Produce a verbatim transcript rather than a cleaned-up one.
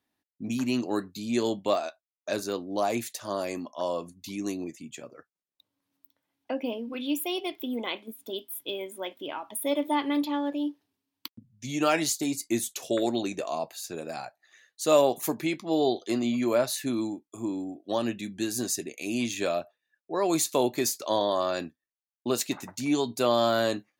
meeting ordeal, but as a lifetime of dealing with each other. Okay, would you say that the United States is like the opposite of that mentality? The United States is totally the opposite of that. So for people in the U S who who want to do business in Asia, we're always focused on let's get the deal done,